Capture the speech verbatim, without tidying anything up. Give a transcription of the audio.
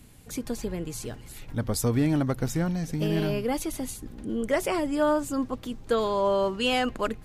Éxitos y bendiciones. ¿La pasó bien en las vacaciones, ingeniera? Eh, gracias a, gracias a Dios un poquito bien, porque